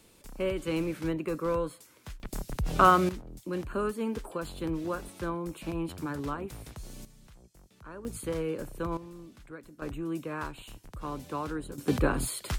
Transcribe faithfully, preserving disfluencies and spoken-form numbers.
Hey, it's Amy from Indigo Girls. Um, when posing the question, what film changed my life? I would say a film directed by Julie Dash called Daughters of the Dust.